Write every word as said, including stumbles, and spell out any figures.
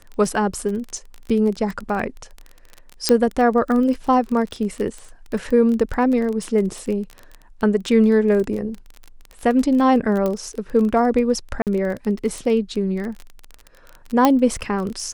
was absent, being a Jacobite, so that there were only five marquises, of whom the premier was Lindsay, and the junior Lothian, seventy-nine earls, of whom Derby was premier and Islay junior, nine viscounts,